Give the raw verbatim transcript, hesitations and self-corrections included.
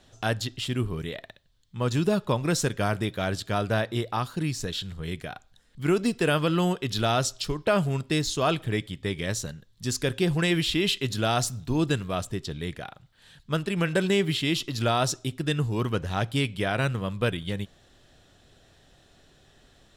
ਅੱਜ ਸ਼ੁਰੂ ਹੋ ਰਿਹਾ ਹੈ। ਮੌਜੂਦਾ ਕਾਂਗਰਸ ਸਰਕਾਰ ਦੇ ਕਾਰਜਕਾਲ ਦਾ ਇਹ ਆਖਰੀ ਸੈਸ਼ਨ ਹੋਏਗਾ। ਵਿਰੋਧੀ ਧਿਰਾਂ ਵੱਲੋਂ ਇਜਲਾਸ ਛੋਟਾ ਹੋਣ ਤੇ ਸਵਾਲ ਖੜੇ ਕੀਤੇ ਗਏ ਸਨ, ਜਿਸ ਕਰਕੇ ਹੁਣ ਇਹ ਵਿਸ਼ੇਸ਼ ਇਜਲਾਸ ਦੋ ਦਿਨ ਵਾਸਤੇ ਚੱਲੇਗਾ। ਮੰਤਰੀ ਮੰਡਲ ਨੇ ਵਿਸ਼ੇਸ਼ ਇਜਲਾਸ ਇੱਕ ਦਿਨ ਹੋਰ ਵਧਾ ਕੇ ਗਿਆਰਾਂ ਨਵੰਬਰ ਯਾਨੀ